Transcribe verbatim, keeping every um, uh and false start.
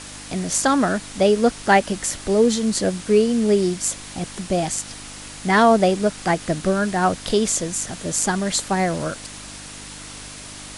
In the summer, they looked like explosions of green leaves at the best. Now they looked like the burned-out cases of the summer's fireworks.